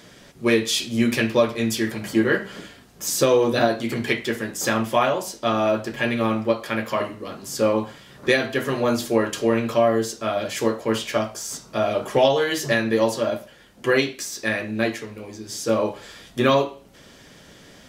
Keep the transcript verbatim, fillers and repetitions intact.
which you can plug into your computer so that you can pick different sound files uh, depending on what kind of car you run. So they have different ones for touring cars, uh, short course trucks, uh, crawlers, and they also have brakes and nitro noises. So, you know,